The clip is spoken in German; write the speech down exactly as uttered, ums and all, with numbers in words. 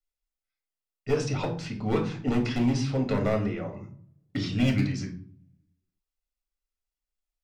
Er ist die Hauptfigur in den Krimis von Donna Leon. Ich liebe diese